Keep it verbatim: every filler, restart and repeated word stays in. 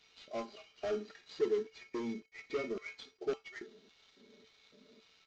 are considered to be degenerate countries.